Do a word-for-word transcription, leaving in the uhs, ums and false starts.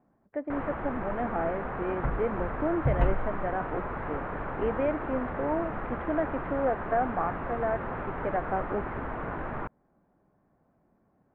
একটা জিনিসটা খুব মনে হয় যে যে নতুন জেনারেশন যারা হচ্ছে এদের কিন্তু কিছু না কিছু একটা মার্শাল আর্ট শিখে রাখা উচিত।